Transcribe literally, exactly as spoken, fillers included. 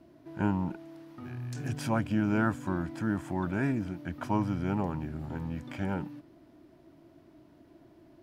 And it's like you're there for three or four days. It closes in on you, and you can't